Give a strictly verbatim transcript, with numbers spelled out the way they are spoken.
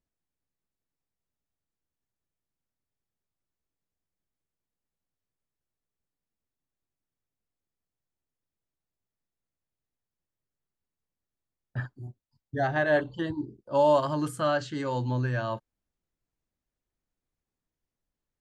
Ya her erkeğin o halı saha şeyi olmalı ya.